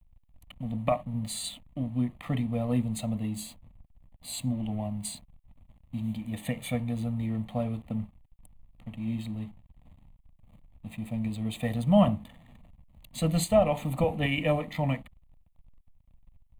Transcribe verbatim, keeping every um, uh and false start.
all the buttons all work pretty well, even some of these smaller ones. You can get your fat fingers in there and play with them pretty easily, if your fingers are as fat as mine. So to start off, we've got the electronic